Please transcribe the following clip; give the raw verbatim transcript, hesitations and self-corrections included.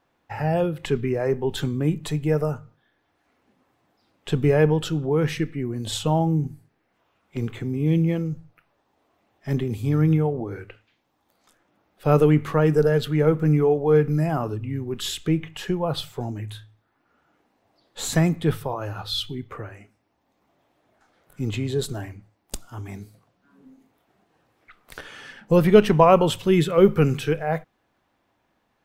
have to be able to meet together, to be able to worship you in song, in communion, and in hearing your word. Father, we pray that as we open your word now, that you would speak to us from it. Sanctify us, we pray. In Jesus' name, amen. Well, if you've got your Bibles, please open to Acts